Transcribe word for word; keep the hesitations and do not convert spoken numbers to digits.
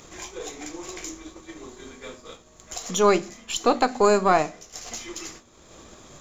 джой что такое wire